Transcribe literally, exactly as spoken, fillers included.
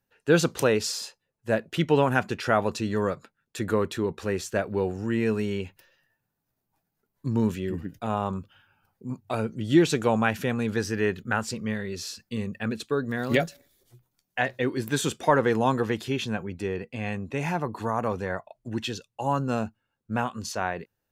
there's a place that people don't have to travel to Europe to go to, a place that will really move you. Um, uh, years ago, my family visited Mount Saint Mary's in Emmitsburg, Maryland. Yep. It was, this was part of a longer vacation that we did, and they have a grotto there, which is on the mountainside.